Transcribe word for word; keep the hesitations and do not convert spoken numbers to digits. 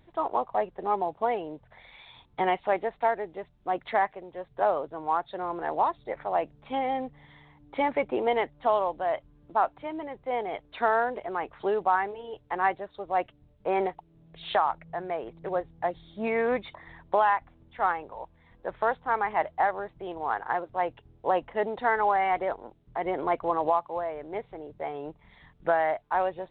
don't look like the normal planes. And I so I just started just like tracking just those and watching them. And I watched it for like ten, fifteen minutes total. But about ten minutes in, it turned and like flew by me. And I just was like in shock, amazed. It was a huge black triangle. The first time I had ever seen one. I was like, like couldn't turn away. I didn't, I didn't like want to walk away and miss anything. But I was just